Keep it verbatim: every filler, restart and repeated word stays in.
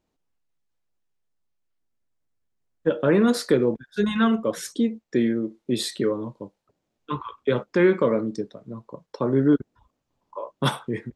いや、ありますけど、別になんか好きっていう意識はなかった。なんかやってるから見てた。なんかパルルーとか、ああいう